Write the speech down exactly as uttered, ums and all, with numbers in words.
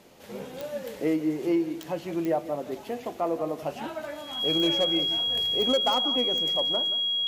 এই যে এই খাসিগুলি আপনারা দেখছেন, সব কালো কালো খাসি, এগুলি সবই, এগুলো দাঁত উঠে গেছে সব না,